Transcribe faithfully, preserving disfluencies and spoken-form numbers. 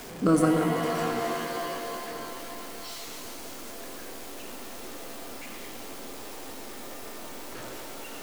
nazaran.